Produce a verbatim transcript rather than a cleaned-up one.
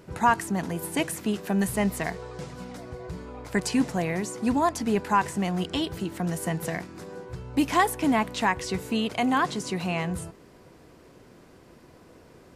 approximately six feet from the sensor. For two players, you want to be approximately eight feet from the sensor. Because Kinect tracks your feet and not just your hands,